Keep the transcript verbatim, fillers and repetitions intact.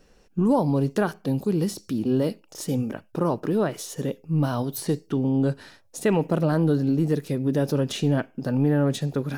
L'uomo ritratto in quelle spille sembra proprio essere Mao Zedong. Stiamo parlando del leader che ha guidato la Cina dal millenovecentoquaranta